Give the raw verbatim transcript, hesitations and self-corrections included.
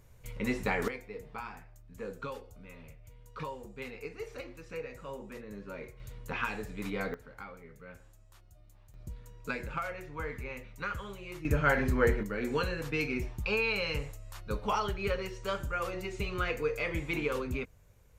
And it's directed by the GOAT, man. Cole Bennett. Is it safe to say that Cole Bennett is like the hottest videographer out here, bro? Like the hardest working. Not only is he the hardest working, bro, he's one of the biggest, and the quality of this stuff, bro, it just seemed like with every video it get